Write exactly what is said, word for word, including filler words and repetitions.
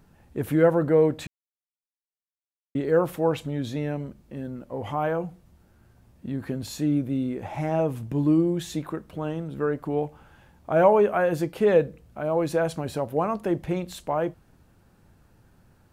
If you ever go to the Air Force Museum in Ohio, you can see the Have Blue secret plane. It's very cool. I always, I, as a kid, I always asked myself, why don't they paint spy